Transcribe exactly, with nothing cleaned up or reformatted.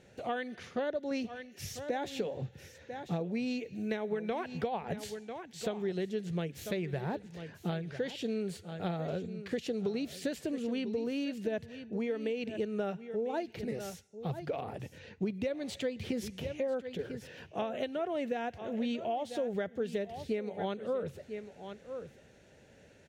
are incredibly, are incredibly special. special. Uh, we now we're not we, gods. We're not Some gods. religions might Some say religions that. Might say uh, that. Christians, uh, Christian, Christian belief uh, systems, Christian we believe systems, that we, we are made in the likeness in the of God. We demonstrate His we character, demonstrate his uh, and not only that, uh, we, also that, we also represent Him on earth. Him on earth.